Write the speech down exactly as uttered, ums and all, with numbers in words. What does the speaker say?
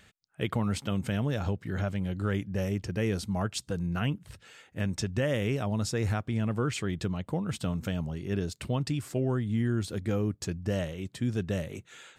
Hey, Cornerstone family, I hope you're having a great day. Today is March the ninth, and today I want to say happy anniversary to my Cornerstone family. It is twenty-four years ago today, to the day,